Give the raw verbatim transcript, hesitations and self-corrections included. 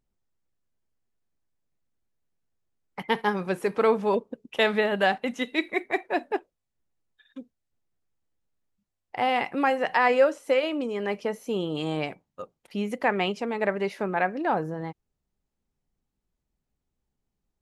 Você provou que é verdade. É, mas aí eu sei, menina, que assim, é, fisicamente a minha gravidez foi maravilhosa, né?